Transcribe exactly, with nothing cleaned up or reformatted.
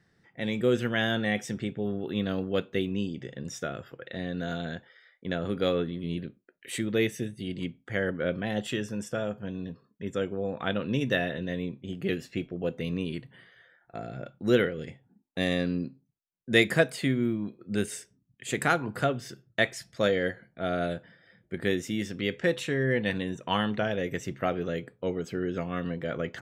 And he goes around asking people, you know, what they need and stuff. And, uh, you know, he'll go, you need shoelaces? Do you need a pair of matches and stuff? And he's like, well, I don't need that. And then he, he gives people what they need, uh, literally. And they cut to this Chicago Cubs ex-player, uh, because he used to be a pitcher and then his arm died. I guess he probably like overthrew his arm and got like